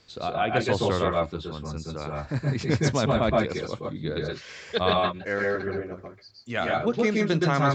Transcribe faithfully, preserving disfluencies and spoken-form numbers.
So, so I, I guess I'll start, start off this one since uh, it's, it's my, my podcast. podcast. Fuck you guys. Um, Eric, yeah. yeah. What, what games have been time